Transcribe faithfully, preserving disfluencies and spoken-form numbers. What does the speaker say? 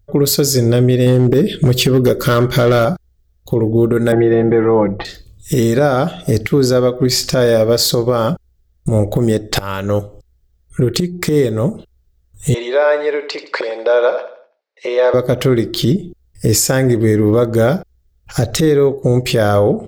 ku lusozi Namirembe mu kibuga Kampala ku luguudo Namirembe Road era etuuza abakristaayo abasoba mu nkumi ettaano. Lutikko eno eriraanye lutikko endala ey'Abakatoliki esangibwa e Lubaga ate era okumpi awo